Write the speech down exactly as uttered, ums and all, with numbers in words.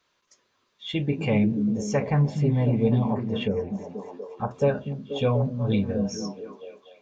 She became the second female winner of the show, after Joan Rivers.